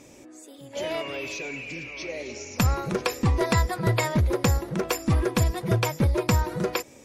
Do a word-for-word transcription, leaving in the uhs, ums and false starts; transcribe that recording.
Generation D Js.